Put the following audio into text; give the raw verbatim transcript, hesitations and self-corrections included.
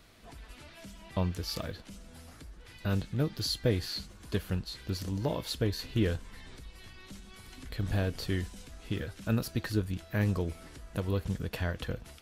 on this side. And note the space difference. There's a lot of space here compared to here, and that's because of the angle that we're looking at the carrot to it.